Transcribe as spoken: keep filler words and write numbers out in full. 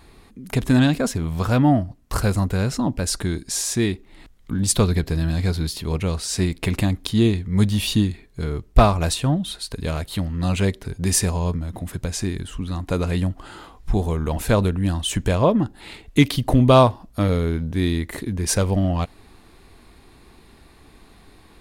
Captain America, c'est vraiment très intéressant parce que c'est l'histoire de Captain America de Steve Rogers, c'est quelqu'un qui est modifié euh, par la science, c'est-à-dire à qui on injecte des sérums qu'on fait passer sous un tas de rayons pour en faire de lui un super-homme, et qui combat euh, des, des savants